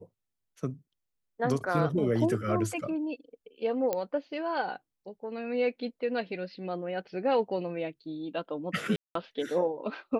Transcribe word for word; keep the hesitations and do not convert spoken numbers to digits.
そどっちのなんか、もう方がいいとかあるっ根本すか？的に、いやもう私は、お好み焼きっていうのは広島のやつがお好み焼きだと思っていますけど、